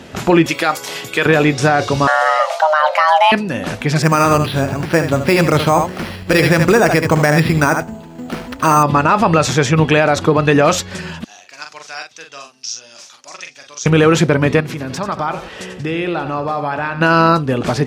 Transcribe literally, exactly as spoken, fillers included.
política que realitza com a com a alcalde. Aquesta setmana doncs, en fèiem ressò, per exemple, d'aquest conveni signat a Manaf amb l'Associació Nuclear Ascó Vandellòs, que han aportat doncs, que aporten catorze mil euros i permeten finançar una part de la nova barana del passeig